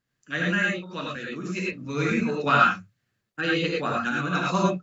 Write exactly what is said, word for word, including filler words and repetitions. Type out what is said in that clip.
ngày hôm nay còn phải đối diện với hậu quả hay hệ quả đáng nói nào không?